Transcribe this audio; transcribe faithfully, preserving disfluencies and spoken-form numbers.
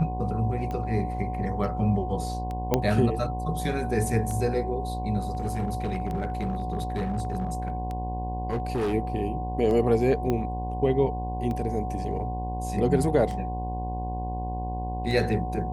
encontré un jueguito que, que quería jugar con vos. Te Ok. dan tantas opciones de sets de Legos y nosotros tenemos que elegir la que nosotros creemos es más cara. Ok, ok. Me, me parece un juego interesantísimo. Sí, ¿Lo quieres jugar? y ya te, te